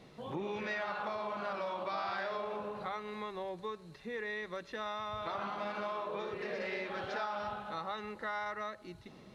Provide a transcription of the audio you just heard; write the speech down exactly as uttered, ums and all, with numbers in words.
भूम्यापो नलो वायो खं मनो बुद्धिरेव च खं मनो बुद्धिरेव च अहंकार इति